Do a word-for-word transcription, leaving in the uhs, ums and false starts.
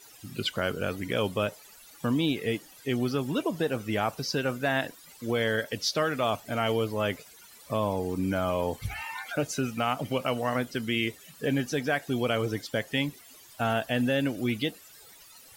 describe it as we go. But for me, it, it was a little bit of the opposite of that, where it started off and I was like, oh no, this is not what I want it to be. And it's exactly what I was expecting. Uh, and then we get